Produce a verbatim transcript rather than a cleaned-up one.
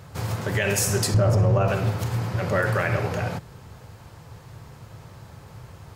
Again, this is the two thousand eleven Empire Grind Double Pad.